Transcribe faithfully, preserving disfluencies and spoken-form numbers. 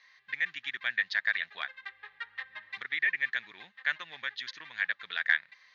dengan gigi depan dan cakar yang kuat. Berbeda dengan kanguru, kantong wombat justru menghadap ke belakang.